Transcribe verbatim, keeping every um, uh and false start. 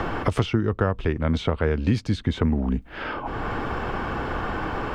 og forsøge at gøre planerne så realistiske som muligt.